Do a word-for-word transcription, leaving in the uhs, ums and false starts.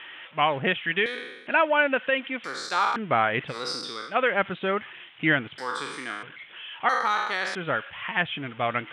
Model History Dude, and I wanted to thank you for stopping by to listen to another episode here on the Sports History Network. Our podcasters are passionate about uncovering